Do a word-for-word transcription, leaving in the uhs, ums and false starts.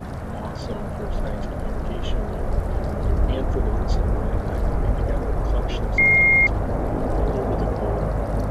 awesome for science communication and for the listener.